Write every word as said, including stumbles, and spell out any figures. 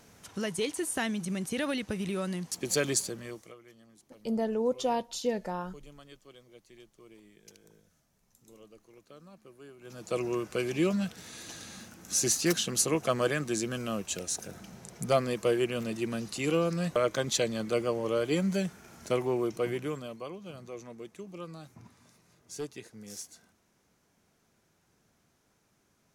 Владельцы сами демонтировали павильоны. Специалистами управления In der Loggia Cirga. Города Крутоанапы выявлены торговые павильоны с истекшим сроком аренды земельного участка. Данные павильоны демонтированы. По окончании договора аренды торговые павильоны и оборудование должно быть убрано с этих мест.